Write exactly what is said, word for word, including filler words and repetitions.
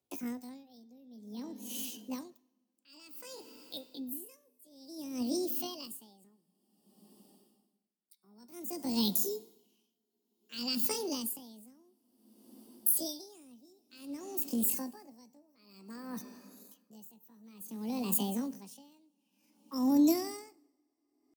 trente et un virgule deux millions. Donc, à la fin, disons que Thierry Henry fait la saison. On va prendre ça pour acquis. À la fin de la saison, Thierry Henry annonce qu'il ne sera pas de retour à la barre de cette formation-là la saison prochaine. On a